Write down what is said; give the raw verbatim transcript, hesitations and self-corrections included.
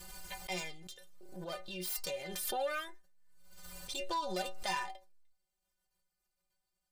and what you stand for, people like that.